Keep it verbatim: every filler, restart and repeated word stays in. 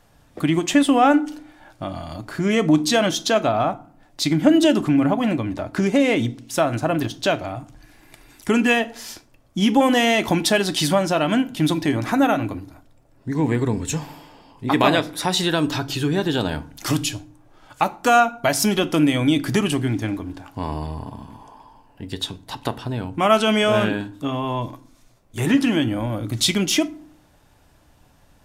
그리고 최소한 어, 그에 못지않은 숫자가 지금 현재도 근무를 하고 있는 겁니다. 그 해에 입사한 사람들의 숫자가. 그런데 이번에 검찰에서 기소한 사람은 김성태 의원 하나라는 겁니다. 이거 왜 그런 거죠? 이게 만약 사실이라면 다 기소해야 되잖아요. 그렇죠. 아까 말씀드렸던 내용이 그대로 적용이 되는 겁니다. 아, 이게 참 답답하네요. 말하자면 네. 어, 예를 들면요, 지금 취업